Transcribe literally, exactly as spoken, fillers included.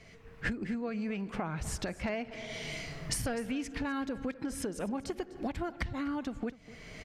who, who are you in Christ, okay? So these cloud of witnesses, and what, are the, what were a cloud of witnesses?